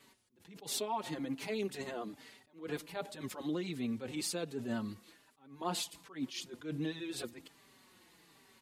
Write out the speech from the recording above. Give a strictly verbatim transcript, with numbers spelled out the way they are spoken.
The people sought him and came to him and would have kept him from leaving, but he said to them, I must preach the good news of the